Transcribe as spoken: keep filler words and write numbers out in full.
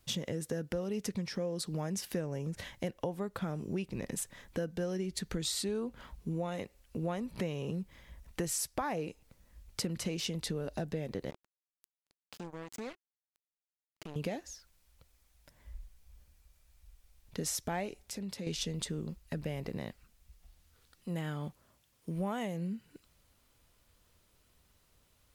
is the ability to control one's feelings and overcome weakness, the ability to pursue one one thing despite temptation to abandon it. Keywords here? Can you guess? Despite temptation to abandon it. Now, one